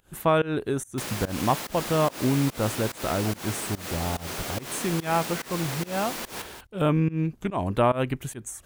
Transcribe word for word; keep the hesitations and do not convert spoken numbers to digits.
Fall ist es die Band Muff Potter und das letzte Album ist sogar dreizehn Jahre schon her. Ähm, genau, und da gibt es jetzt